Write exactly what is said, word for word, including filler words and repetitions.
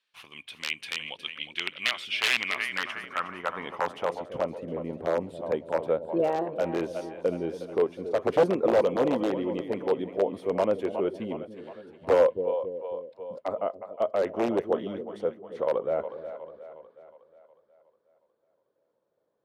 for them to maintain what they've been doing, and that's a shame. And that's the nature of the Premier League. I think it cost Chelsea twenty million pounds to take Potter yeah. and his and his coaching staff, which isn't a lot of money really when you think about the importance of a manager to a team. But I, I, I agree with what you said, Charlotte. There.